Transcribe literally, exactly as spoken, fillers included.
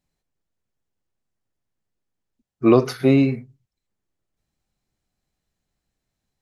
لطفي.